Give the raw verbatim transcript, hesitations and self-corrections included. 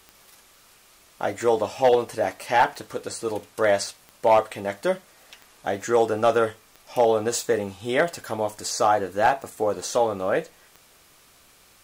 I drilled a hole into that cap to put this little brass barb connector. I drilled another hole in this fitting here to come off the side of that before the solenoid.